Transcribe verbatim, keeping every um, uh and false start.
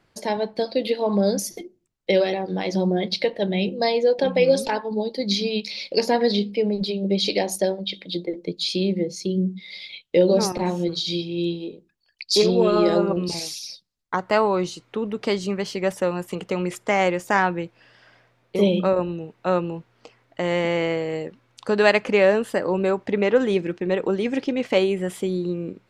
gostava tanto de romance, eu era mais romântica também, mas eu também Uhum. gostava muito de. Eu gostava de filme de investigação, tipo de detetive, assim. Eu gostava Nossa, de, eu de amo alguns. até hoje tudo que é de investigação, assim, que tem um mistério, sabe? Eu Sei. amo, amo. É, Quando eu era criança, o meu primeiro livro, o primeiro... o livro que me fez, assim.